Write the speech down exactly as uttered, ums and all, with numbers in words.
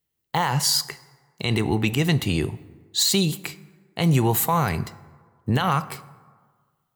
Ask, and it will be given to you. Seek, and you will find. Knock,